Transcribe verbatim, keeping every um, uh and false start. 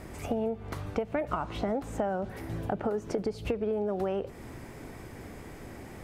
sixteen different options, so opposed to distributing the weight